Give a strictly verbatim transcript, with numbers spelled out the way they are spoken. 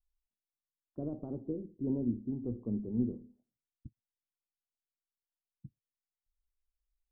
Cada parte tiene distintos contenidos.